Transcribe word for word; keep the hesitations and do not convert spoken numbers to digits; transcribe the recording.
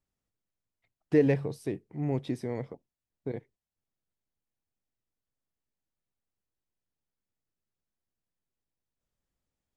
De lejos, sí, muchísimo mejor. Sí.